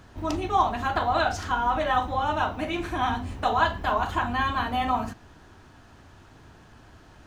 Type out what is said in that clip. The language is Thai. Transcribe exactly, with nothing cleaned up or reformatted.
คุณที่บอกนะคะแต่ว่าแบบช้าไปแล้วเพราะว่าแบบไม่ได้มาแต่ว่าแต่ว่าครั้งหน้ามาแน่นอนค่ะ